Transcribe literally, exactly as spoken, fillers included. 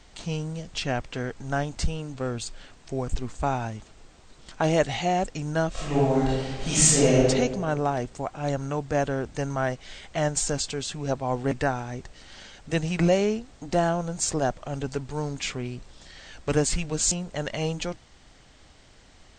King chapter nineteen, verse four through five. I had had enough, Lord, he said. Take my life, for I am no better than my ancestors who have already died. Then he lay down and slept under the broom tree. But as he was seen, an angel